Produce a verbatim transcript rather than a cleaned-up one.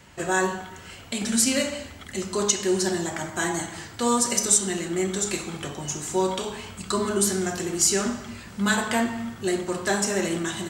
verbal, e inclusive el coche que usan en la campaña. Todos estos son elementos que, junto con su foto y cómo lucen en la televisión, marcan la importancia de la imagen.